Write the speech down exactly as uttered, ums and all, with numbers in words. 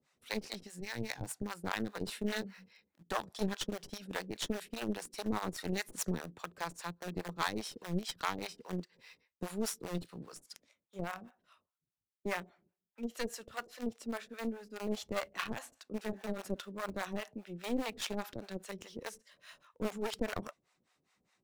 pflichtliche Serie erstmal sein, aber ich finde, doch, die hat schon eine Tiefe. Da geht schon viel um das Thema, was wir letztes Mal im Podcast hatten, mit dem Reich und nicht reich und bewusst und nicht bewusst. Ja, ja. Nichtsdestotrotz finde ich zum Beispiel, wenn du so Nächte hast und wenn wir uns darüber unterhalten, wie wenig Schlaf dann tatsächlich ist und wo ich dann auch